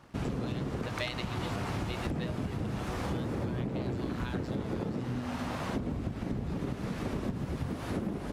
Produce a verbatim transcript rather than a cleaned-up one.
But the fact that he just made himself the number one podcast on iTunes.